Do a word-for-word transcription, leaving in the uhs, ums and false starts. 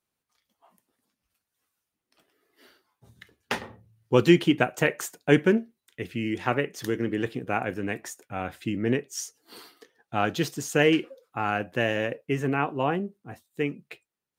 Well, do keep that text open if you have it. We're going to be looking at that over the next uh, few minutes. Uh, just to say, uh, there is an outline. I think